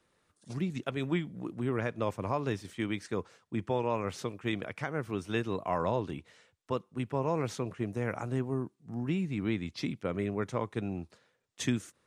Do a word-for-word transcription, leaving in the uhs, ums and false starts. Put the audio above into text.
really, I mean, we we were heading off on holidays a few weeks ago. We bought all our sun cream. I can't remember if it was Lidl or Aldi, but we bought all our sun cream there, and they were really, really cheap. I mean, we're talking two